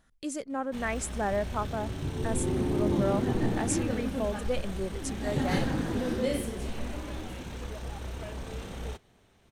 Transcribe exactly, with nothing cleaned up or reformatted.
Is it not a nice letter, Papa? Asked the little girl, as he refolded it and gave it to her again.